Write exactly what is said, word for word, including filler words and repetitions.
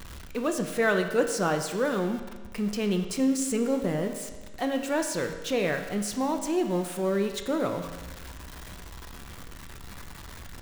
It was a fairly good-sized room, containing two single beds and a dresser, chair, and small table for each girl.